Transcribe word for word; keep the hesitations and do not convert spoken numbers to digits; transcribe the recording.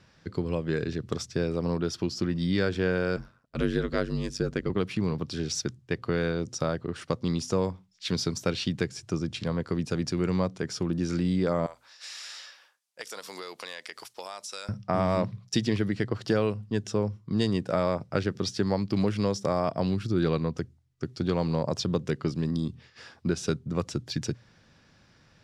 jako v hlavě, že prostě za mnou jde spoustu lidí a že, a že dokážu měnit svět jako k lepšímu, no, protože svět jako je docela jako špatný místo. Čím jsem starší, tak si to začínám jako víc a víc uvědomovat, jak jsou lidi zlí a jak to nefunguje úplně jak jako v pohádce. A cítím, že bych jako chtěl něco měnit a, a že prostě mám tu možnost a, a můžu to dělat, no, tak, tak to dělám, no, a třeba to jako změní deset, dvacet, třicet